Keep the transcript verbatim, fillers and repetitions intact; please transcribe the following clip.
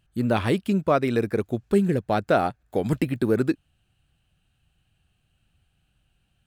இந்த ஹைக்கிங் பாதைல இருக்குற குப்பைங்கள பாத்தா கொமட்டிகிட்டு வருது.